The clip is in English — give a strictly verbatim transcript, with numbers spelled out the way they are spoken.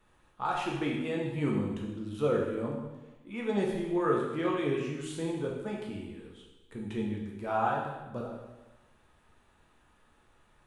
I should be inhuman to desert him, even if he were as guilty as you seem to think he is, continued the guide, but